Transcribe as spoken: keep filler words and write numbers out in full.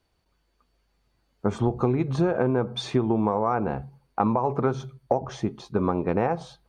Es localitza en epsilomelana, amb altres òxids de manganès,